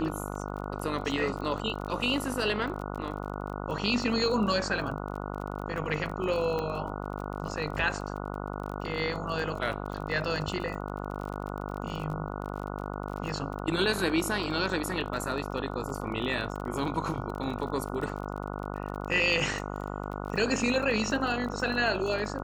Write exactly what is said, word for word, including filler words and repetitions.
son apellidos. Sí. No, O'Higgins es alemán, no. O'Higgins, si no me equivoco, no es alemán. Pero por ejemplo, no sé, Kast, que es uno de los claro. candidatos en Chile. Y, y eso. Y no les revisan, y no les revisan el pasado histórico de sus familias, que son un poco, como un poco oscuros. Eh, creo que sí lo revisan, nuevamente salen a la luz a veces,